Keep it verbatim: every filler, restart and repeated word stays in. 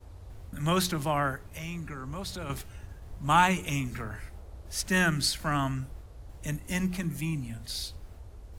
Most of our anger, most of my anger stems from an inconvenience